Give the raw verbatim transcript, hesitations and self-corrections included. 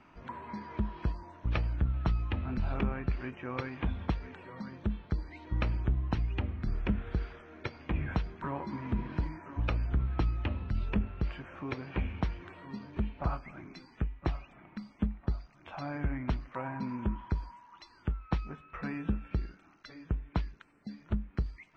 Unhurried, rejoice. You've brought me to foolish, babbling, tiring friends with praise of you.